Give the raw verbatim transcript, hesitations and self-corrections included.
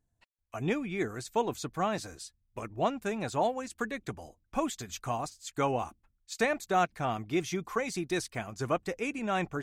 A new year is full of surprises, but one thing is always predictable. Postage costs go up. Stamps dot com gives you crazy discounts of up to eighty-nine percent